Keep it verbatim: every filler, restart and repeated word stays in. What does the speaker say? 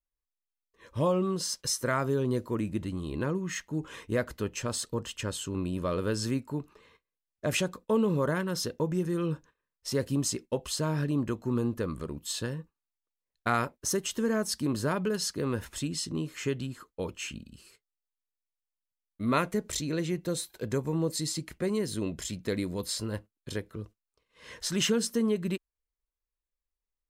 Holmes strávil několik dní na lůžku, jak to čas od času míval ve zvyku, avšak onoho rána se objevil s jakýmsi obsáhlým dokumentem v ruce a se čtveráckým zábleskem v přísných šedých očích. Máte příležitost dopomoci si k penězům, příteli Watsone, řekl. Slyšel jste někdy